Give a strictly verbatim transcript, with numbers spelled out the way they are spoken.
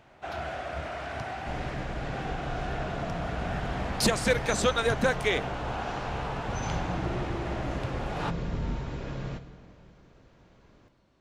Se acerca zona de ataque.